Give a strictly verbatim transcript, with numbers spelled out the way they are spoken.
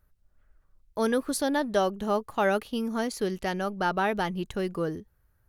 অনুশোচনাত দগ্ধ খৰগসিংহই চুলতানক বাবাৰ বান্ধি থৈ গল